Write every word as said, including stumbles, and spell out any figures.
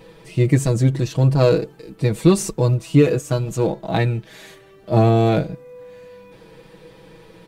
hier geht es dann südlich runter den Fluss und hier ist dann so ein äh,